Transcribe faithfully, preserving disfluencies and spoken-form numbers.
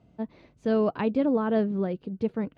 So I did a lot of like different